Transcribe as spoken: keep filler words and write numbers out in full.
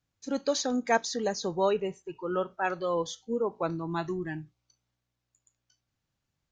Frutos son cápsulas ovoides de color pardo oscuro cuando maduran.